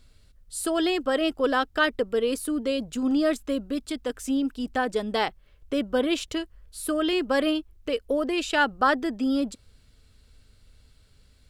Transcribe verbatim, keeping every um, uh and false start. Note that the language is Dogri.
सोह्‌लें ब'रें कोला घट्ट बरेसू दे जूनियर्स दे बिच्च तकसीम कीता जंदा ऐ ते बरिश्ठ, सोह्‌लें ब'रें ते ओह्‌दे शा बद्ध दियें